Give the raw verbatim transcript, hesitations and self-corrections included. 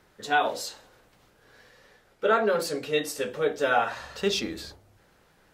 towels. But I've known some kids to put uh, tissues